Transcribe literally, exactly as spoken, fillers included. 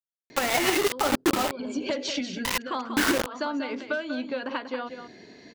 对，一些曲子的创作，像每分一个，它就